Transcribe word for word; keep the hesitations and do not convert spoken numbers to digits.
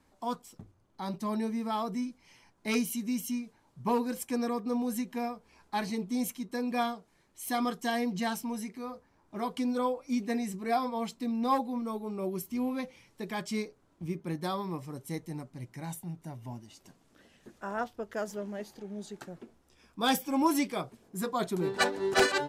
от Антонио Вивалди, Ей Си Ди Си, българска народна музика, аржентински танга, Summertime, джаз музика, рок-н-рол и да не изброявам още много, много, много стилове, така че ви предавам в ръцете на прекрасната водеща. А аз пък казвам майстро музика. Майстро музика! Започваме!